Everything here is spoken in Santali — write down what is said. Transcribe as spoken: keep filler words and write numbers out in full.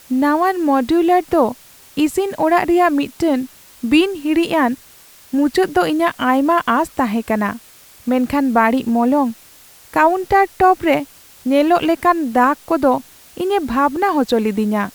ᱱᱟᱶᱟᱱ ᱢᱚᱰᱤᱭᱩᱞᱟᱨ ᱫᱚ ᱤᱥᱤᱱ ᱚᱲᱟᱜ ᱨᱮᱭᱟᱜ ᱢᱤᱫᱴᱟᱝ ᱵᱤᱱ ᱦᱤᱲᱤᱡ ᱟᱱ ᱢᱩᱪᱟᱹᱫ ᱫᱚ ᱤᱧᱟᱹᱜ ᱟᱭᱢᱟ ᱟᱸᱥ ᱛᱟᱦᱮᱸ ᱠᱟᱱᱟ, ᱢᱮᱱᱠᱷᱟᱱ ᱵᱟᱹᱲᱤᱡ ᱢᱚᱞᱚᱝ, ᱠᱟᱣᱩᱱᱴᱟᱨ ᱴᱚᱯ ᱨᱮ ᱧᱮᱞᱚᱜ ᱞᱮᱠᱟᱱ ᱫᱟᱜ ᱠᱚᱫᱚ ᱤᱧᱮ ᱵᱷᱟᱵᱽᱱᱟ ᱦᱚᱪᱚ ᱞᱤᱫᱤᱧᱟ ᱾